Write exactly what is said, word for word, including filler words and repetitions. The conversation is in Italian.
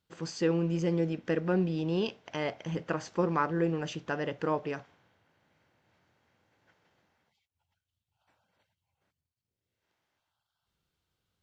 fosse un disegno di- per bambini e, e trasformarlo in una città vera e propria.